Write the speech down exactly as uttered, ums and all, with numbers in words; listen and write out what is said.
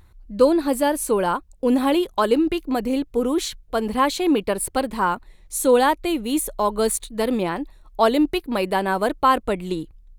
दोन हजार सोळा उन्हाळी ऑलिम्पिकमधील पुरुष पंधराशे मीटर स्पर्धा सोळा ते वीस ऑगस्ट दरम्यान ऑलिम्पिक मैदानावर पार पडली.